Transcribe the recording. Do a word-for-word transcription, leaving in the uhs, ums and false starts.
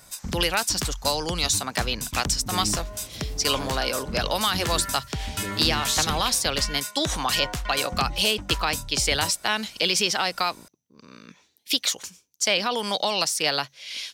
Tuli ratsastuskouluun, jossa mä kävin ratsastamassa. Silloin mulla ei ollut vielä omaa hevosta. Ja tämä Lasse oli sellainen tuhma heppa, joka heitti kaikki selästään. Eli siis aika mm, fiksu. Se ei halunnut olla siellä